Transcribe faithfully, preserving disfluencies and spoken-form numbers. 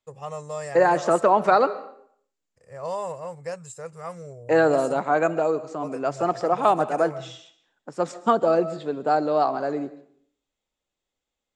سبحان الله ايه ده، يعني يعني انا اشتغلت معاهم اصلا. فعلا؟ اه اه بجد اشتغلت معاهم ايه ده ده, ده وممثل حاجه جامده قوي قسما بالله. اصل انا بصراحه ما مؤثر كده قوي. اتقبلتش، اصل أنا بصراحه ما اتقبلتش في البتاع اللي هو عملها لي دي.